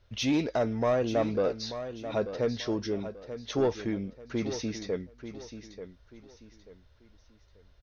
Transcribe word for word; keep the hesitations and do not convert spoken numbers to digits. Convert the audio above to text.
Jean and Mary Lambert had ten children, two of whom predeceased him.